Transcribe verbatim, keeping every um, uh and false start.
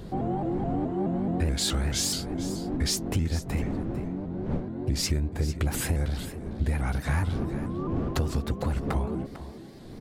Eso es. Estírate y siente el placer de alargar todo tu cuerpo.